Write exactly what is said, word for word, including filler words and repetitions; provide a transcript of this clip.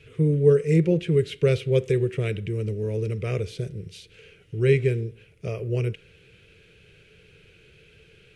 who were able to express what they were trying to do in the world in about a sentence. Reagan uh, wanted